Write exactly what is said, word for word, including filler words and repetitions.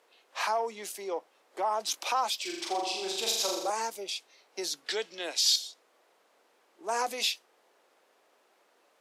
how you feel. God's posture towards you is just to lavish his goodness. Lavish